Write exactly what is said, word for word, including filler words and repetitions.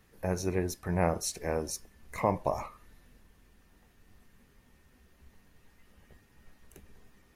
as it is pronounced as Compa.